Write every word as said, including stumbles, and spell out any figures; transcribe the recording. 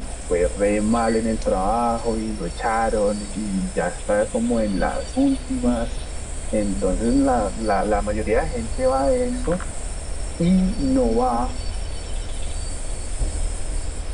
fue re mal en el trabajo y lo echaron y ya está como en las últimas. Entonces la, la, la mayoría de gente va a eso y no va